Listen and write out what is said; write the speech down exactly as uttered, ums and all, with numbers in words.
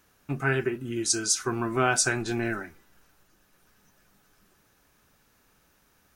and prohibit users from reverse engineering.